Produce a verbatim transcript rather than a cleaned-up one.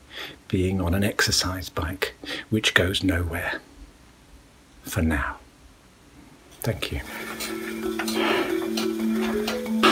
being on an exercise bike, which goes nowhere. For now. Thank you.